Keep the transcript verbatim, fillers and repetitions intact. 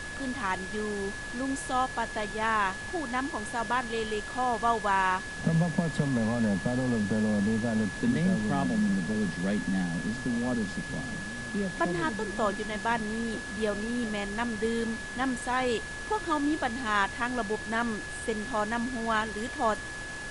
พื้นฐานอยู่ลุงซอปัตยาผู้นำของชาวบ้านเลเลข้อเว้าว่า The main problem in the village right now is the water supply. ปัญหาต้นต่ออยู่ในบ้านนี้เดี๋ยวนี้แม่นน้ำดื่มน้ำใช้พวกเขามีปัญหาทางระบบน้ำเส้นท่อน้ำหัวหรือถอด